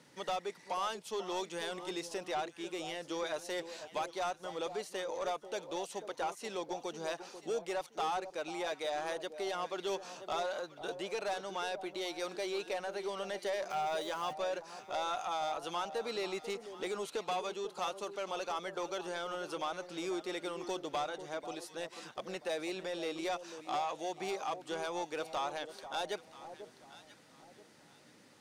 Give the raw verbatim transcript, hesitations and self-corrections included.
मुताबिक पाँच सौ लोग जो हैं उनकी लिस्टें तैयार की गई हैं जो ऐसे वाक़यात में मुलव्विस थे और अब तक दो सौ पचासी लोगों को जो है वो गिरफ्तार कर लिया गया है। जबकि यहाँ पर जो दीगर रहनुमा है पीटीआई के, उनका यही कहना था कि उन्होंने चाहे यहाँ पर जमानतें भी ले ली थी, लेकिन उसके बावजूद खासतौर पर मलिक आमिर डोगर जो है उन्होंने जमानत ली हुई थी, लेकिन उनको दोबारा जो है पुलिस ने अपनी तहवील में ले लिया, वो भी अब जो है वो गिरफ्तार हैं। जब